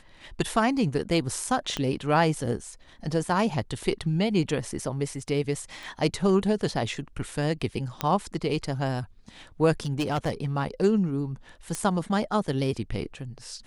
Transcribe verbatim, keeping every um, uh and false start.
But finding that they were such late risers, and as I had to fit many dresses on Missus Davis, I told her that I should prefer giving half the day to her, working the other in my own room for some of my other lady patrons.